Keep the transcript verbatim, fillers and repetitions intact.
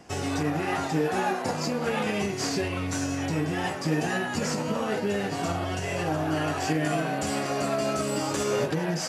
Disappointment on it on that train.